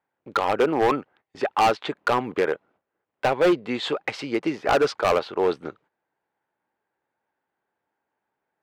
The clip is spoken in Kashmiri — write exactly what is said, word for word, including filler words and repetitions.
گاڈن ووٚن زِ آز چھِ کم بِرٕ تَوَے دی سُہ اَسہِ ییٚتہِ زیادَس کالس روزنہٕ